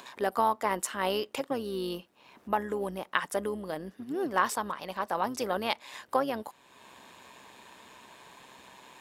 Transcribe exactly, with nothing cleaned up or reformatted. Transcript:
แล้วก็การใช้เทคโนโลยีบอลลูนเนี่ยอาจจะดูเหมือนล้าสมัยนะคะแต่ว่าจริงๆแล้วเนี่ยก็ยัง